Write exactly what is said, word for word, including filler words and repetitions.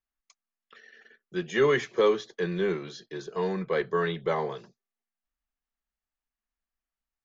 The Jewish Post and News is owned by Bernie Ballin.